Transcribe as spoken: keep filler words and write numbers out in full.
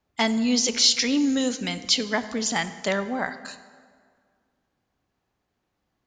and use extreme movement to represent their work.